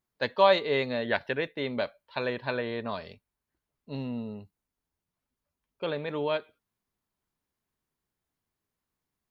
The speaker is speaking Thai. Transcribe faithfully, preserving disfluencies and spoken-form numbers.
แต่ก้อยเองอะอยากจะได้ธีมแบบทะเล ๆ หน่อย อืม ก็เลยไม่รู้ว่า